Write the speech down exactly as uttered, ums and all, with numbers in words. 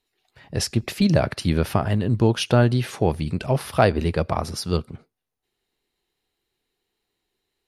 Es gibt viele aktive Vereine in Burgstall, die vorwiegend auf freiwilliger Basis wirken.